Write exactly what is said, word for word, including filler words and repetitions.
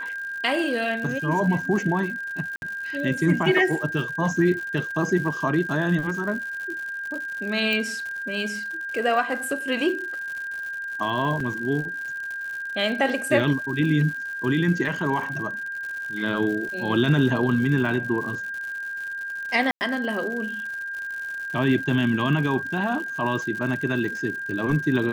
ايوه بس هو ما ماشي. فيهوش ميه. يعني بس تنفع ادينا س- تغ- تغطاسي تغطاسي في الخريطه يعني مثلا. ماشي ماشي كده، واحد صفر ليك. اه مظبوط. يعني انت اللي كسبت. يلا قولي لي انت، قولي لي انت اخر واحده بقى. لو ولا انا اللي هقول مين اللي عليه الدور اصلا؟ انا انا اللي هقول. طيب تمام، لو انا جاوبتها خلاص يبقى انا كده اللي كسبت، لو انت اللي